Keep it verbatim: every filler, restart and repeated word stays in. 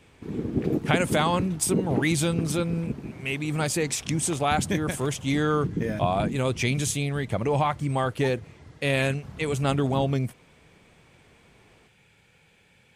kind of found some reasons and maybe even I say excuses last year, first year, yeah. uh, you know, change of scenery, coming to a hockey market, and it was an underwhelming